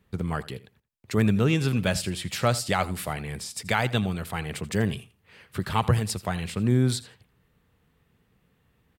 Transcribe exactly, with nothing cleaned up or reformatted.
to the market. Join the millions of investors who trust Yahoo Finance to guide them on their financial journey. For comprehensive financial news